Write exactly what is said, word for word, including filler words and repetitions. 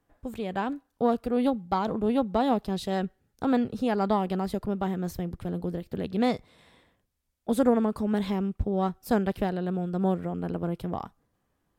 på fredag, åker och jobbar, och då jobbar jag kanske ja, men hela dagarna, så jag kommer bara hem en sväng på kvällen och går direkt och lägger mig. Och så då när man kommer hem på söndag kväll eller måndag morgon eller vad det kan vara,